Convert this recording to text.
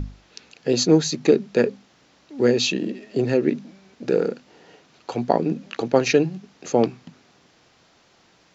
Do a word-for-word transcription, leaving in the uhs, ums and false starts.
and it's no secret that where she inherited the compound compunction from.